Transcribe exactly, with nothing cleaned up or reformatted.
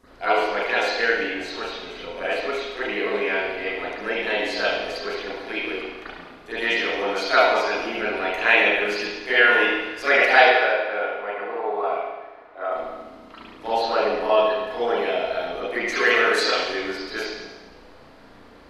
I was my Cascade and switched to digital, but I switched pretty early on in the game, like late ninety-seven, I switched completely to digital when the stuff wasn't even like kind of, it was just barely, it's like a type of, uh, like a little uh, um, Volkswagen bug pulling a, a, a big trailer or something. It was just